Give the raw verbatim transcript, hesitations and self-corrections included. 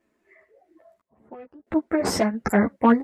forty-two percent are